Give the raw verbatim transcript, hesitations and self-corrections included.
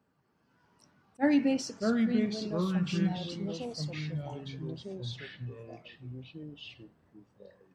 Very basic Very screen basic Windows functionality was also provided.